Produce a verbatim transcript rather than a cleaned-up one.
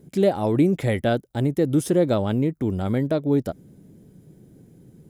इतले आवडीन खेळटात आनी ते दुसऱ्या गांवांनी टुर्नामेंटाक वयता.